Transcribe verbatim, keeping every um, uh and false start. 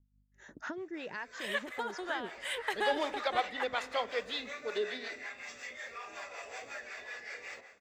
Hungry actions oppose fruit. Mais comment on est capable de dire parce qu'on te dit au début?